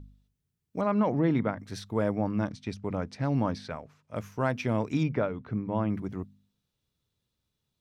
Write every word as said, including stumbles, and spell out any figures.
Well, I'm not really back to square one, that's just what I tell myself. A fragile ego combined with